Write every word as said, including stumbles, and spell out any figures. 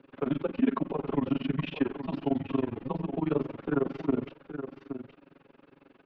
Także taki ekopatrol rzeczywiście to są nowe pojazdy teraz, teraz, teraz.